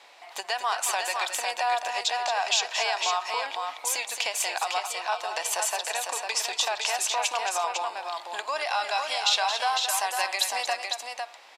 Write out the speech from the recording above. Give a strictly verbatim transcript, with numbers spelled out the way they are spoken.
ددما سردگرتنی دا هجتا شبهه معقول سی و دو کسین آگاهی هاتن دسته سرگرم که بیست و چهار کس روشنامه وان بون. لگوری آگاهی شاهدان سردگرتنی دا